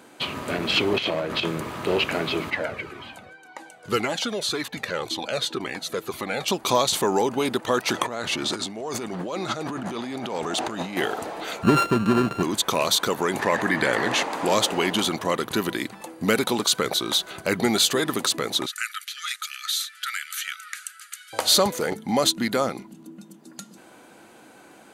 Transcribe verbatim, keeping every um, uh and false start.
and suicides and those kinds of tragedies. The National Safety Council estimates that the financial cost for roadway departure crashes is more than one hundred billion dollars per year. This figure includes costs covering property damage, lost wages and productivity, medical expenses, administrative expenses, and employee costs, to name a few. Something must be done.